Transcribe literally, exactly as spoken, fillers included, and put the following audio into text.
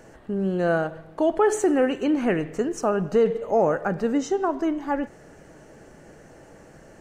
uh, coparcenary inheritance or a, div or a division of the inheritance